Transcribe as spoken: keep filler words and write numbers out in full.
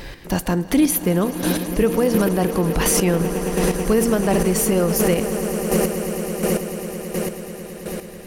Estás tan triste, ¿no? Pero puedes mandar compasión, puedes mandar deseos de